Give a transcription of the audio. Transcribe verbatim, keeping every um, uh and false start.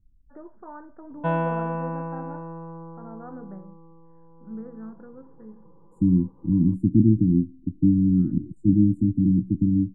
Deu sono, então duas horas eu já tava falando, ó, meu bem, um beijão pra você. Sim, eu super entendo, porque seria um certo horário que eu também